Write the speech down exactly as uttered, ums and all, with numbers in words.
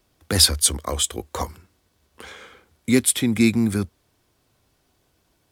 besser zum Ausdruck kommen. Jetzt hingegen wird